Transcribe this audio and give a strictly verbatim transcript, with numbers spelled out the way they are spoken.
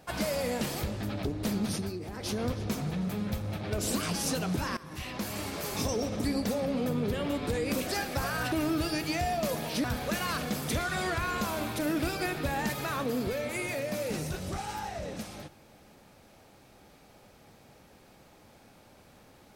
Yeah, you see action, the slice of the pie. Hope you won't remember, baby, goodbye. Look at you, when I turn around to look it back my way. Surprise!